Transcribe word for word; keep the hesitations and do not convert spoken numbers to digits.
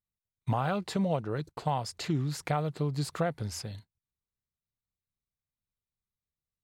Mild to moderate class two skeletal discrepancy.